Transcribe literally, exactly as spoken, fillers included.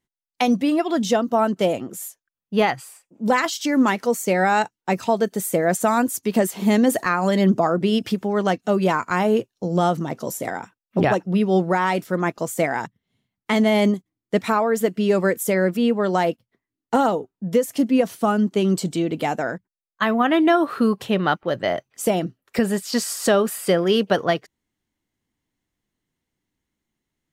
and being able to jump on things. Yes. Last year, Michael Cera, I called it the Cera-sance because him as Alan and Barbie, people were like, oh yeah, I love Michael Cera. Yeah. Like, we will ride for Michael Cera. And then the powers that be over at CeraVe were like, oh, this could be a fun thing to do together. I want to know who came up with it. Same. Because it's just so silly, but like